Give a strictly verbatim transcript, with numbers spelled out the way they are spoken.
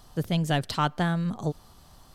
the things I've taught them